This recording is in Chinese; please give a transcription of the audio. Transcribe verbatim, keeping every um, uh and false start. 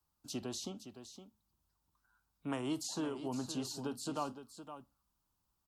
自己的心，每一次我们及时的知道